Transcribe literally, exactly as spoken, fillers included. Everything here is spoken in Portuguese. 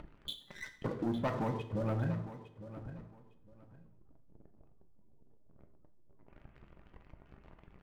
os pacotes dela, né? Pacotes dela, né?